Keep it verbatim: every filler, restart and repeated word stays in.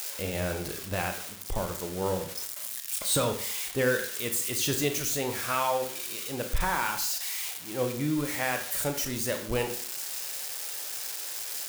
and that part of the world. So there, it's it's just interesting how in the past, you know, you had countries that went